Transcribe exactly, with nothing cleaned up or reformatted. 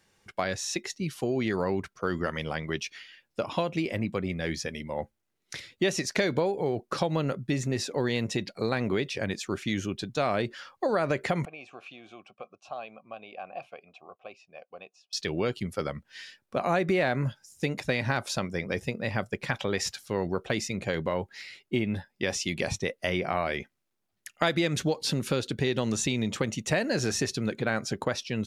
by a sixty-four-year-old programming language that hardly anybody knows anymore. Yes, it's COBOL, or Common Business-Oriented Language, and its refusal to die, or rather companies' refusal to put the time, money, and effort into replacing it when it's still working for them. But I B M think they have something. They think they have the catalyst for replacing COBOL in, yes, you guessed it, A I. I B M's Watson first appeared on the scene in twenty ten as a system that could answer questions